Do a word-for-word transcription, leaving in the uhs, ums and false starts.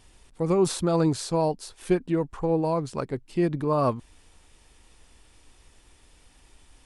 For those smelling salts fit your prologues like a kid glove.